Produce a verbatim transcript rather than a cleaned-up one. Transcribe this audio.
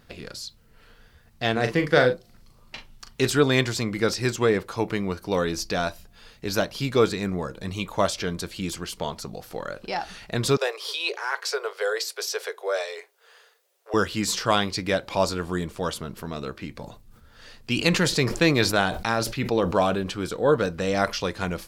he is. And I think that it's really interesting because his way of coping with Gloria's death is that he goes inward and he questions if he's responsible for it. Yeah. And so then he acts in a very specific way where he's trying to get positive reinforcement from other people. The interesting thing is that as people are brought into his orbit, they actually kind of